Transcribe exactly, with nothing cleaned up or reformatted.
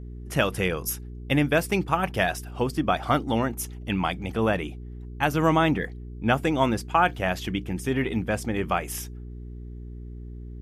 Telltales, an investing podcast hosted by Hunt Lawrence and Mike Nicoletti. As a reminder, nothing on this podcast should be considered investment advice.